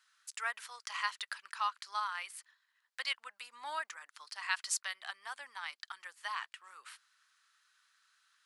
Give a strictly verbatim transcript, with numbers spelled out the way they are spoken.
It's dreadful to have to concoct lies, but it would be more dreadful to have to spend another night under that roof.